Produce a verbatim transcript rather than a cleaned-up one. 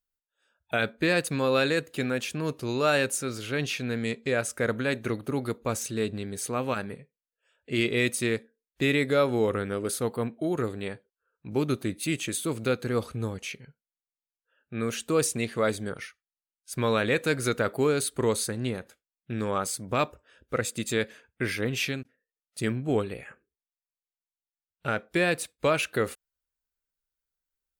Опять малолетки начнут лаяться с женщинами и оскорблять друг друга последними словами. И эти переговоры на высоком уровне будут идти часов до трех ночи. Ну что с них возьмешь? С малолеток за такое спроса нет. Ну а с баб, простите, женщин, тем более. Опять Пашка